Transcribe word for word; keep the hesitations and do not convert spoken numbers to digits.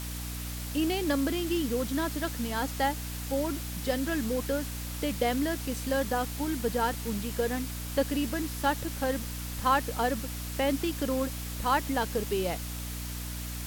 इ'नें नंबरें गी योजना च रक्खने आस्तै फोर्ड, जनरल मोटर्स ते डेमलर किसलर दा कुल बजार पूंजीकरण तकरीबन सट्ठ खरब ठाठ अरब पैंत्ती करोड़ ठाठ लक्ख रपेऽ ऐ।